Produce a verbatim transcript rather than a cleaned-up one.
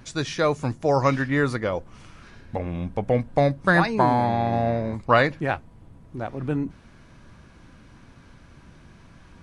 this show from four hundred years ago. Boom, boom, boom, boom, boom, boom, right? Yeah, that would have been